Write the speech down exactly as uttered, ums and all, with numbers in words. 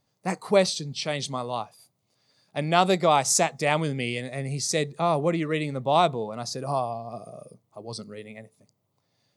That question changed my life. Another guy sat down with me and, and he said, oh, what are you reading in the Bible? And I said, oh, I wasn't reading anything.